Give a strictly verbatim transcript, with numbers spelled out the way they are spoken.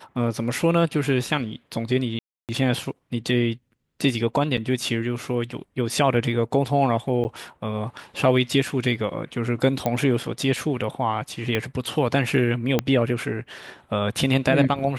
呃，怎么说呢？就是像你总结你你现在说你这这几个观点，就其实就是说有有效的这个沟通，然后呃稍微接触这个就是跟同事有所接触的话，其实也是不错，但是没有必要就是呃天天待在办公